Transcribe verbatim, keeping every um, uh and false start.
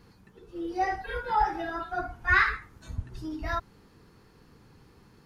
Chị chưa bao giờ, papa. Chị đâu